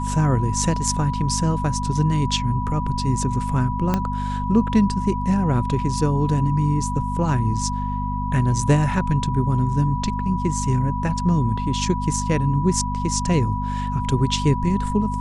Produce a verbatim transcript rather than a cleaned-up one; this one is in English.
thoroughly satisfied himself as to the nature and properties of the fire-plug, looked into the air after his old enemies, the flies, and as there happened to be one of them tickling his ear at that moment, he shook his head and whisked his tail, after which he appeared full of